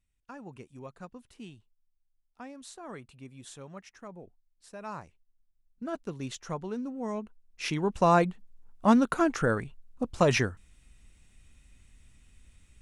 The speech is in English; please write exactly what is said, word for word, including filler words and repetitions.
I will get you a cup of tea." "I am sorry to give you so much trouble," said I. "Not the least trouble in the world," she replied. "On the contrary, a pleasure."